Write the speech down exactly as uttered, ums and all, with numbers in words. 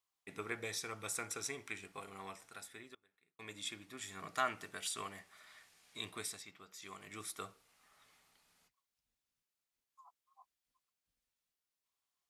E dovrebbe essere abbastanza semplice poi una volta trasferito, perché come dicevi tu ci sono tante persone in questa situazione, giusto?